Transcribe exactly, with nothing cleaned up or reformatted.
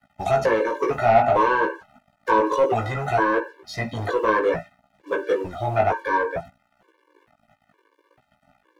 เข้าใจครับคุณลูกค้าแต่ว่าตามข้อมูลที่ลูกค้าเช็คอินเข้ามาเนี่ยมันเป็นห้องระดับกลางกับ